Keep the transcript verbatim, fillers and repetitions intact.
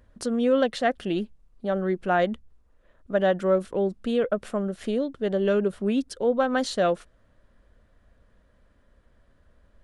"Not a mule exactly," Jan replied, "but I drove old Pier up from the field with a load of wheat all by myself."